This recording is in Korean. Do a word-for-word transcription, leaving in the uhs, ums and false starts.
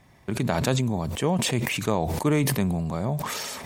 이렇게 낮아진 것 같죠? 제 귀가 업그레이드 된 건가요?